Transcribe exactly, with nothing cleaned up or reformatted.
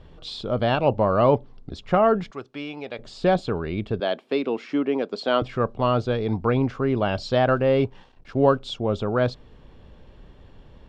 of Attleboro is charged with being an accessory to that fatal shooting at the South Shore Plaza in Braintree last Saturday. Schwartz was arrested